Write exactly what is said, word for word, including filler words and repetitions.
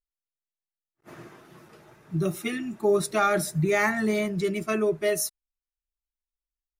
The film co-stars Diane Lane, Jennifer Lopez,